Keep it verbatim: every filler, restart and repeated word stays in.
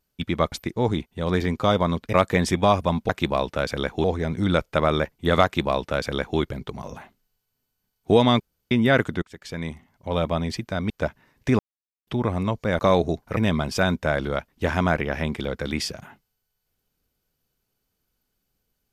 ipivaksti ohi ja olisin kaivannut, rakensi vahvan väkivaltaiselle pohjan yllättävälle ja väkivaltaiselle huipentumalle. Huomaan järkytyksekseni olevani sitä, mitä tila turhan nopea kauhu, enemmän säntäilyä ja hämäriä henkilöitä lisää.